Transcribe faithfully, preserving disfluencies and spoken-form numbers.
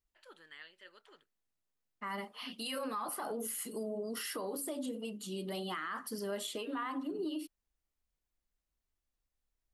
Tudo, né? Ela entregou tudo. Cara, e o nossa, o, fi- o show ser dividido em atos, eu achei magnífico.